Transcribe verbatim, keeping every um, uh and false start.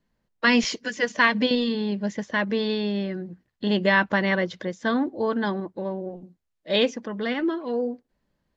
Mas você sabe, você sabe ligar a panela de pressão ou não? Ou é esse o problema? Ou